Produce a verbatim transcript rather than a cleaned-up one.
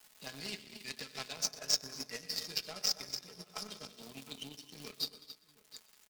Daneben wird der Palast als Residenz für Staatsgäste und andere Wohnbesuchstouristen genutzt.